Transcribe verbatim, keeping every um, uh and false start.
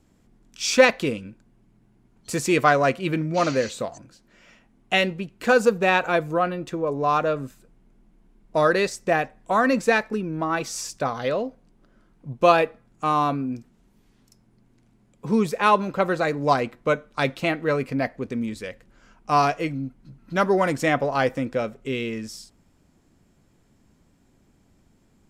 checking to see if I like even one of their songs. And because of that, I've run into a lot of artists that aren't exactly my style, but um, whose album covers I like, but I can't really connect with the music. Uh, a, number one example I think of is